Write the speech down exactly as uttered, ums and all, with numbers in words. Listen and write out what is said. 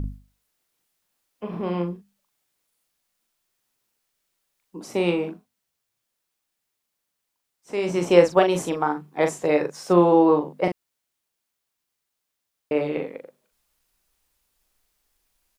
Ujú. Sí, sí, sí, sí, es buenísima. Este, su, eh,